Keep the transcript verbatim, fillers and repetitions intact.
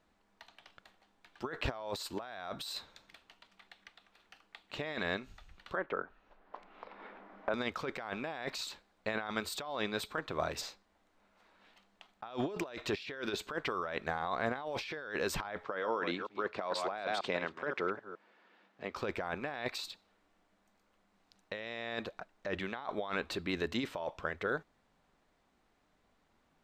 Brickhouse Labs, Canon printer. And then click on next, and I'm installing this print device. I would like to share this printer right now, and I will share it as high priority, Brickhouse Labs Canon printer, and click on next. And I do not want it to be the default printer.